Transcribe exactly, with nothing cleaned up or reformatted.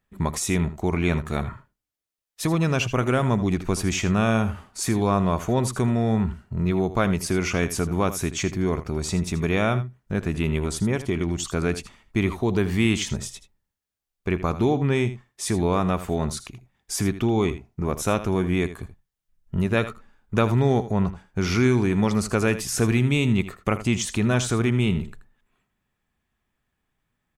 Максим Курленко. Сегодня наша программа будет посвящена Силуану Афонскому. Его память совершается двадцать четвёртого сентября. Это день его смерти, или лучше сказать, перехода в вечность. Преподобный Силуан Афонский, святой двадцатого века. Не так давно он жил, и, можно сказать, современник, практически наш современник.